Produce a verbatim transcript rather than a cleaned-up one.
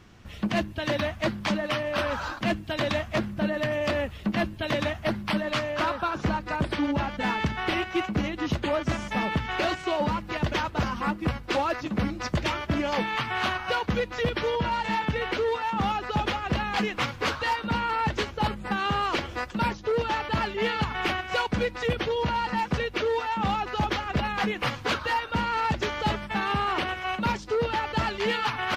Ettalele, ettalele, ettalele, ettalele, ettalele, ettalele. Pra passar com a sua draga tem que ter disposição. Eu sou a quebra barraco e pode vir de caminhão. Seu pitbull alegre, tu é rosa ou margarina. Tu tem marra de salsa, mas tu é dalina. Seu pitbull alegre, tu é rosa ou margarina. Tu tem marra de salsa, mas tu é dalina.